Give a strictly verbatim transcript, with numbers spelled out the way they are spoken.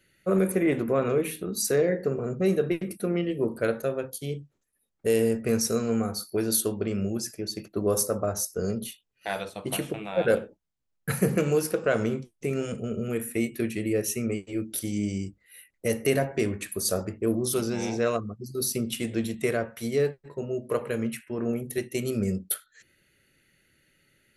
Fala, meu querido, boa noite, tudo certo, mano? Ainda bem que tu me ligou, cara. Eu tava aqui é, pensando em umas coisas sobre música, eu sei que tu gosta bastante. Cara, eu sou E tipo, apaixonado. cara, música pra mim tem um, um, um efeito, eu diria assim, meio que é terapêutico, sabe? Eu uso às vezes Uhum. ela mais no sentido de terapia, como propriamente por um entretenimento.